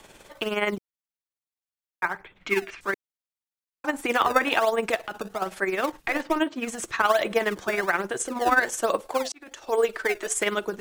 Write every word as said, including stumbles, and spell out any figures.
and dupes for you. If you haven't seen it already, I will link it up above for you. I just wanted to use this palette again and play around with it some more. So of course you could totally create the same look with